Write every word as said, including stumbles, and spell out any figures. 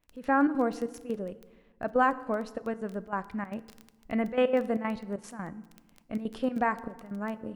He found the horses speedily, a black horse that was of the Black Knight, and a bay of the Knight of the Sun, and he came back with them lightly.